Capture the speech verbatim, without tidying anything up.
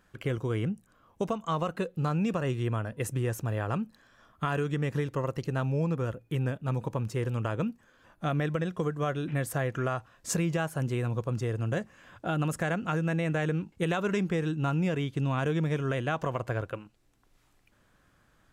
കേൾക്കുകയും ഒപ്പം അവർക്ക് നന്ദി പറയുകയുമാണ് എസ് ബി എസ് മലയാളം. ആരോഗ്യമേഖലയിൽ പ്രവർത്തിക്കുന്ന മൂന്ന് പേർ ഇന്ന് നമുക്കൊപ്പം ചേരുന്നുണ്ടാകും. മെൽബണിൽ കോവിഡ് വാർഡിൽ നഴ്സായിട്ടുള്ള ശ്രീജ സഞ്ജയ് നമുക്കൊപ്പം ചേരുന്നുണ്ട്. നമസ്കാരം. ആദ്യം തന്നെ എന്തായാലും എല്ലാവരുടെയും പേരിൽ നന്ദി അറിയിക്കുന്നു ആരോഗ്യമേഖലയിലുള്ള എല്ലാ പ്രവർത്തകർക്കും.